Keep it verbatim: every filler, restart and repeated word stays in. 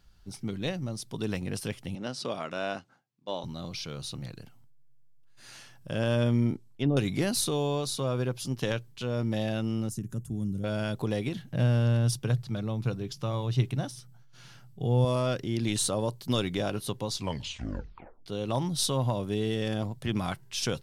minst mulig, mens på de lengre strekningene så er det bane og sjø som gjelder. Um, I Norge så, så er vi representert med en cirka to hundre kolleger, eh, spredt mellom Fredrikstad og Kirkenes. Og i lys av at Norge er et såpass langstrakt land, så har vi primært